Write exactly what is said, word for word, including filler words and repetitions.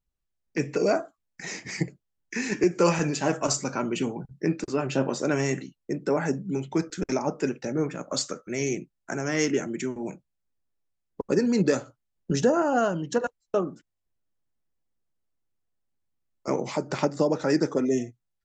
انت بقى، انت واحد مش عارف اصلك يا عم جون، انت صح مش عارف اصلك، انا مالي، انت واحد من كتر العط اللي بتعمله مش عارف اصلك منين، انا مالي يا عم جون. وبعدين مين ده؟ مش ده، مش ده الأكتر؟ او حد حد طابك على ايدك ولا ايه؟